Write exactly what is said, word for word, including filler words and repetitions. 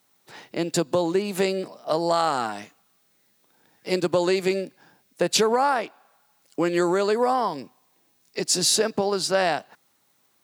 into believing a lie, into believing that you're right when you're really wrong. It's as simple as that.